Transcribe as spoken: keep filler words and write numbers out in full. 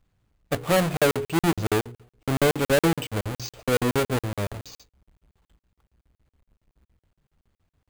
Upon her refusal, he made arrangements for a living house.